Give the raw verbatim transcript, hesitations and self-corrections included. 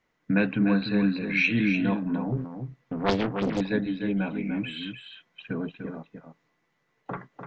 Mademoiselle Gillenormand, voyant qu'il déshabillait Marius, se retira.